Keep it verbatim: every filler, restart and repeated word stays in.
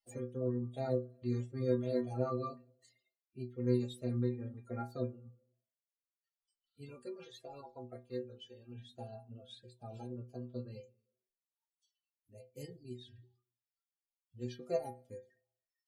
Soy tu voluntad, Dios mío, me he agradado y tu ley está en medio de mi corazón. Y lo que hemos estado compartiendo, el Señor nos está, nos está hablando tanto de, de Él mismo, de su carácter,